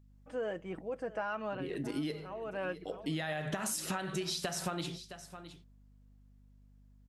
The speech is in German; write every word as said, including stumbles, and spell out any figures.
die rote Dame oder die, die, die Frau oder die ja, ja, das fand ich, das fand ich, das fand ich